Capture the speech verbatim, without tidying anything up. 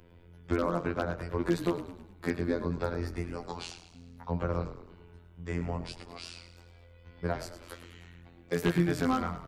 Pero ahora prepárate, porque esto que te voy a contar es de locos. Con perdón, de monstruos. Verás, este fin de semana